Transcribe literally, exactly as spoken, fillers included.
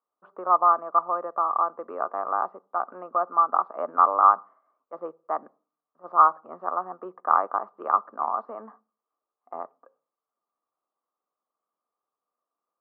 tila vaan, joka hoidetaan antibiooteilla ja sitten, niin kuin, että mä oon taas ennallaan. Ja sitten sä saatkin sellaisen pitkäaikaisdiagnoosin. Että